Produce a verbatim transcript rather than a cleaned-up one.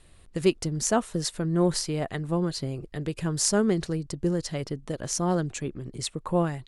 The victim suffers from nausea and vomiting and becomes so mentally debilitated that asylum treatment is required.